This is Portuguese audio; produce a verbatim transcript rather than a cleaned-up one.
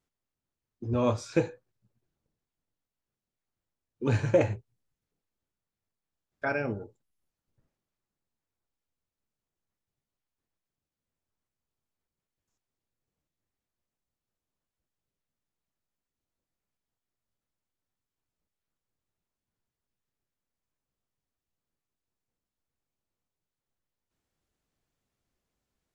Nossa. Caramba.